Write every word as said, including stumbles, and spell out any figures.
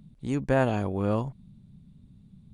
You bet I will.